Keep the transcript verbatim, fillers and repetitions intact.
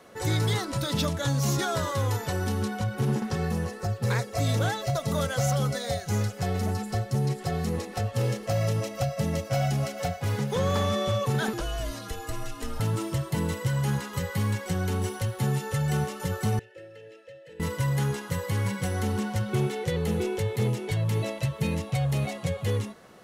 Sentimiento hecho canción, activando corazones. Uh,